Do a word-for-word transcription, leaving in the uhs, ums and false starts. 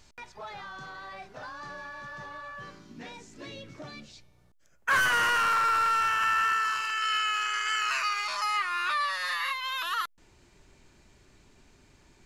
That's why I love Nestle Crunch.